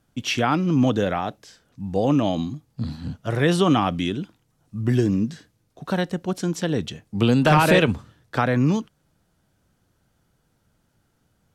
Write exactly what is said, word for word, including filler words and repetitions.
politician moderat, bon om, uh-huh. rezonabil, blând, cu care te poți înțelege. Blând, dar care, ferm. Care nu